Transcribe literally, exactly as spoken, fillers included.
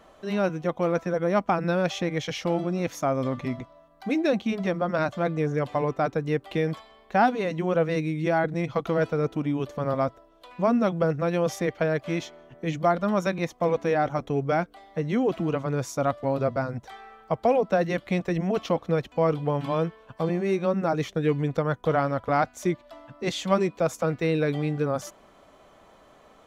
Az gyakorlatilag a japán nemesség és a shogun évszázadokig. Mindenki ingyen bemehet megnézni a palotát egyébként, kb. Egy óra végig járni, ha követed a turi útvonalat. Vannak bent nagyon szép helyek is, és bár nem az egész palota járható be, egy jó túra van összerakva oda bent. A palota egyébként egy mocsok nagy parkban van, ami még annál is nagyobb, mint amekkorának látszik, és van itt aztán tényleg minden az